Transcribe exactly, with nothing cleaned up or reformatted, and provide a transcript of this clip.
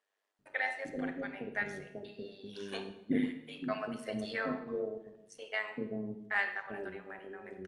Gracias por conectarse y, y como dice Gio, sigan al Laboratorio Marino Virtual.